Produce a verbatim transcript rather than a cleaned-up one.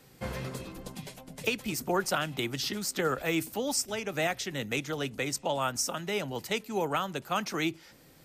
A P Sports, I'm David Schuster. A full slate of action in Major League Baseball on Sunday, and we'll take you around the country